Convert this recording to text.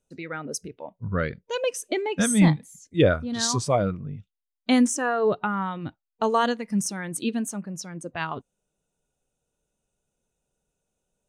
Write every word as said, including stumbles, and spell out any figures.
to be around those people. Right. That makes, it makes I mean, sense. Yeah. You know? Just societally. And so um, a lot of the concerns, even some concerns about